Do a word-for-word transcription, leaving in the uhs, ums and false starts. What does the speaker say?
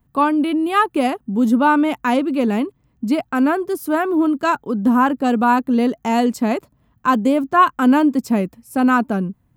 कौंडिन्याकेँ बुझबामे आबि गेलनि जे अनन्त स्वयं हुनका उद्धार करबाक लेल आयल छथि आ देवता अनन्त छथि, सनातन।